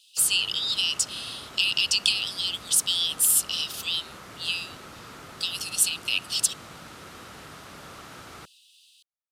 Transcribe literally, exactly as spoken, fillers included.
seen all of it. I, I did get a lot of response uh, from you going through the same thing. That's